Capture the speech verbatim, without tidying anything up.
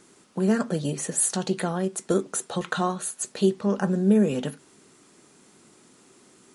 without the use of study guides, books, podcasts, people, and the myriad of